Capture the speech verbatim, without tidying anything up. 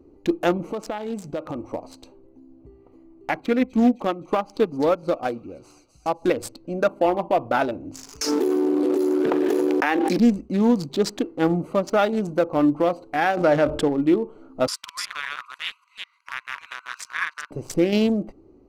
to emphasize the contrast. Actually, two contrasted words or ideas are placed in the form of a balance, and it is used just to emphasize the contrast. As I have told you, a story the same